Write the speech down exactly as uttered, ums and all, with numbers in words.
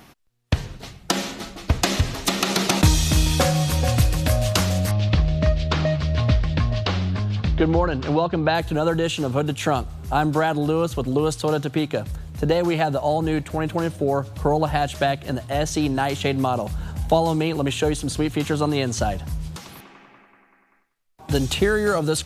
Good morning and welcome back to another edition of Hood to Trunk. I'm Brad Lewis with Lewis Toyota Topeka. Today we have the all-new twenty twenty-four Corolla hatchback in the S E Nightshade model. Follow me, let me show you some sweet features on the inside. The interior of this